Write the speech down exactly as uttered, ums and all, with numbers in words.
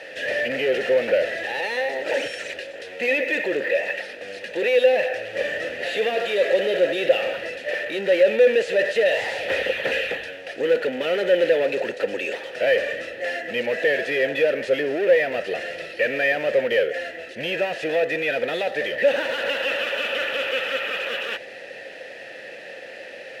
இங்க எதுக்கு வந்த? திருப்பி கொடுக்க. புரியல? சிவாஜியை கொன்னது நீதான். இந்த எம்எம்எஸ் வச்ச உனக்கு மரண தண்டனை வாங்கி கொடுக்க முடியும். நீ மொட்டை அடிச்சு எம்ஜிஆர்னு சொல்லி ஊரை ஏமாத்தலாம், என்ன ஏமாத்த முடியாது. நீதான் சிவாஜின்னு எனக்கு நல்லா தெரியும்.